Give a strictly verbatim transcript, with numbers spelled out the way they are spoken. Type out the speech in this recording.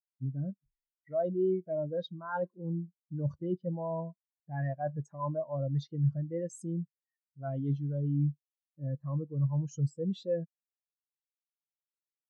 میدن رایلی به نظرش مرگ اون نقطه‌ای که ما در حقیقت به تمام آرامش که میخوایم برسیم و یه جورایی تمام گناهامون شسته میشه